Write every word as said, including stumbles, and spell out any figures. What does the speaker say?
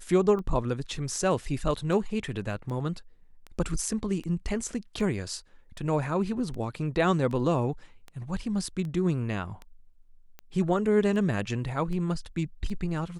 Fyodor Pavlovich himself he felt no hatred at that moment, but was simply intensely curious to know how he was walking down there below and what he must be doing now. He wondered and imagined how he must be peeping out of